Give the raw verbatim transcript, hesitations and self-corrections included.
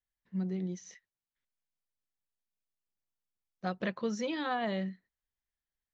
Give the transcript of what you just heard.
Uma delícia. Dá pra cozinhar, é.